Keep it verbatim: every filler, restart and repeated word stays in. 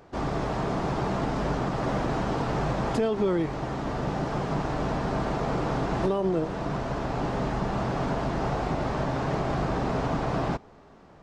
Tilbury. Landen.